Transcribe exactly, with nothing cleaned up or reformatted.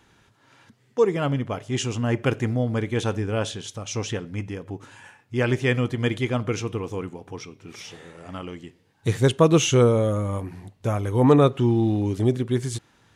Μπορεί και να μην υπάρχει. Ίσως να υπερτιμώ μερικές αντιδράσεις στα social media που η αλήθεια είναι ότι μερικοί κάνουν περισσότερο θόρυβο από όσο τους αναλογεί. Εχθές πάντως τα λεγόμενα του Δημήτρη Πλήθη